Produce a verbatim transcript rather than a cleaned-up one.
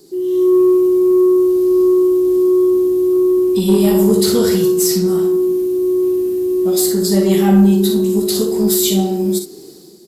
Et à votre rythme, lorsque vous avez ramené toute votre conscience